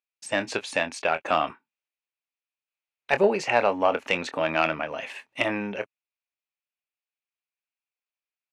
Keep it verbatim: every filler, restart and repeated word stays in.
sense of sense dot com. I've always had a lot of things going on in my life, and